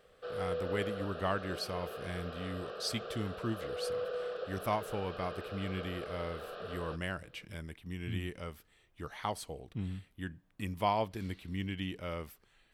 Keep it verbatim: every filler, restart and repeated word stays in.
uh, the way that you regard yourself and you seek to improve yourself. You're thoughtful about the community of your marriage and the community mm-hmm. of your household. Mm-hmm. You're involved in the community of